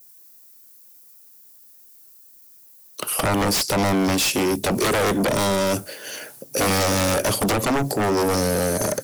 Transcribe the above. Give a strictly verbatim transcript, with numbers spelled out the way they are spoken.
خلاص تمام ماشي. طب ايه رأيك بقى، آه، اخد رقمك و